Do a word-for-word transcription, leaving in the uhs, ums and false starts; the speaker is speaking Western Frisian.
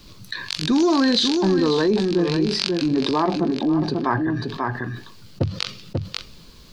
Doel is om de leefbaarheid yn de doarpen oan te pakken.